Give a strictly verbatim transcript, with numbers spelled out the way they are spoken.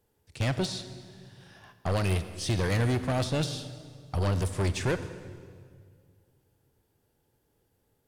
the campus. I wanted to see their interview process. I wanted the free trip.